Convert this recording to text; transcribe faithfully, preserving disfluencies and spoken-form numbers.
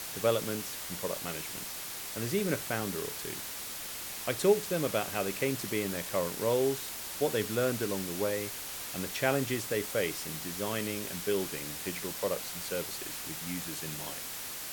development and product management, and there's even a founder or two. I talked to them about how they came to be in their current roles, what they've learned along the way, and the challenges they face in designing and building digital products and services with users in mind.